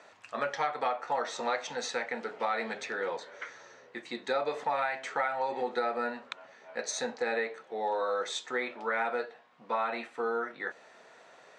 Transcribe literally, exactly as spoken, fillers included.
I'm going to talk about color selection in a second, but body materials. If you dub a fly, trilobal dubbin, that's synthetic, or straight rabbit body fur, you're